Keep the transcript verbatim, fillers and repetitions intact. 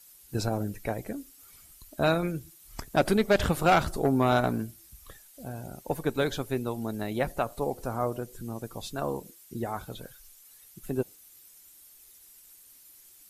de zaal in te kijken. Um, nou, toen ik werd gevraagd om, uh, uh, of ik het leuk zou vinden om een uh, Jefta-talk te houden, toen had ik al snel ja gezegd. Ik vind het